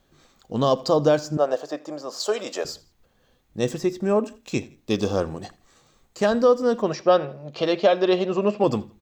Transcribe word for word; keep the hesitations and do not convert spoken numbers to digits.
Ona aptal dersinden nefret ettiğimizi nasıl söyleyeceğiz? Nefret etmiyorduk ki, dedi Hermione. Kendi adına konuş, ben kelekerleri henüz unutmadım.